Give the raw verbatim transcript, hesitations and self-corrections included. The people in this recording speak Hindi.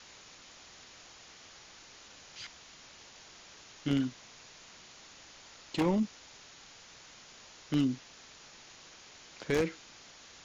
हम्म क्यों? हम्म फिर